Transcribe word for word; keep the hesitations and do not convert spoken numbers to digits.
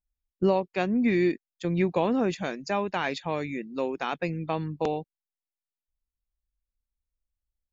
落緊雨仲要趕去長洲大菜園路打乒乓波